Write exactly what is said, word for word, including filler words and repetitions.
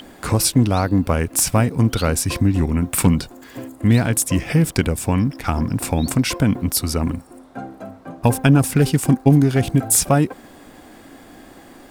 Kosten lagen bei zweiunddreißig Millionen Pfund. Mehr als die Hälfte davon kam in Form von Spenden zusammen. Auf einer Fläche von umgerechnet zwei